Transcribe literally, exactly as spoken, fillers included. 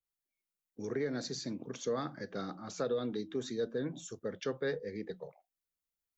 Urrian hasi zen kurtsoa eta azaroan deitu zidaten Supertxope egiteko.